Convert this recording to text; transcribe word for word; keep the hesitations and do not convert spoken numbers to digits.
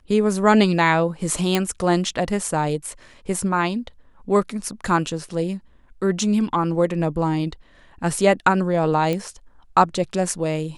He was running now, his hands clenched at his sides, his mind, working subconsciously, urging him onward in a blind, as yet unrealized, objectless way.